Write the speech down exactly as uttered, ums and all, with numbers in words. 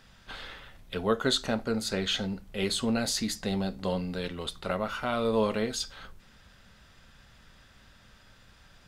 El Workers' Compensation es un sistema donde los trabajadores